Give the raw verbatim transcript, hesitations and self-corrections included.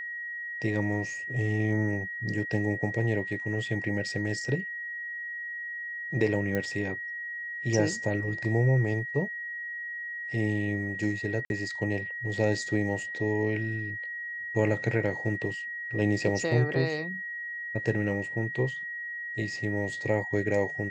Digamos, em, yo tengo un compañero que conocí en primer semestre de la universidad y Sí, hasta el último momento em, yo hice la tesis con él. O sea, estuvimos todo el, toda la carrera juntos. La qué iniciamos juntos, chévere. la terminamos juntos, e hicimos trabajo de grado juntos.